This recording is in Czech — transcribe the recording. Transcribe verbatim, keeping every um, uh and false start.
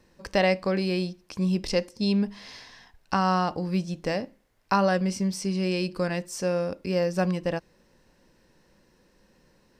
kterékoliv její knihy předtím a uvidíte, ale myslím si, že její konec je za mě teda